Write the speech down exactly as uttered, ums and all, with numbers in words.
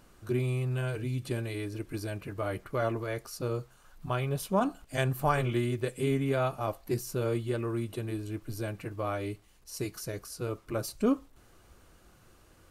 Green region is represented by twelve x uh, minus one. And finally, the area of this uh, yellow region is represented by six x uh, plus two.